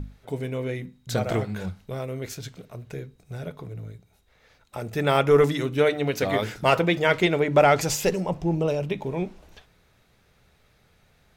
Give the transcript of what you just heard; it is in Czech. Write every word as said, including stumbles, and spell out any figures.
rakovinový barák. No já nevím, jak se řekne, anti, ne rakovinový, antinádorový oddělení. Má to být nějaký nový barák za sedm a půl miliardy korun.